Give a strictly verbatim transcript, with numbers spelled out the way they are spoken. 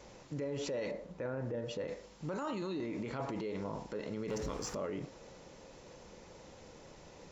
Damn shag. That one damn shag. But now you know they, they can't predict anymore. But anyway, that's not the story.